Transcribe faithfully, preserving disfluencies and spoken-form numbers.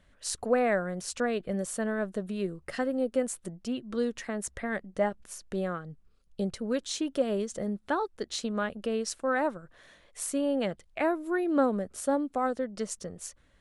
square and straight in the center of the view, cutting against the deep blue transparent depths beyond, into which she gazed and felt that she might gaze forever, seeing at every moment some farther distance,